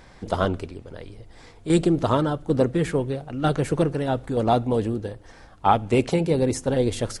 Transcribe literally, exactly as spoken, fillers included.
इम्तहान के लिए बनाई है। एक इम्तहान आपको दरपेश हो गया, अल्लाह का शुक्र करें आपकी औलाद मौजूद है। आप देखें कि अगर इस तरह एक शख्स